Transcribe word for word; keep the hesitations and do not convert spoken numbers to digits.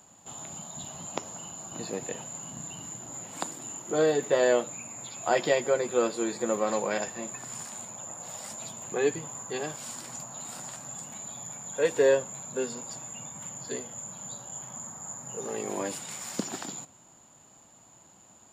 He's right there. Right there. I can't go any closer, he's gonna run away, I think. Maybe? Yeah. Right there. Visit. See? They're running away.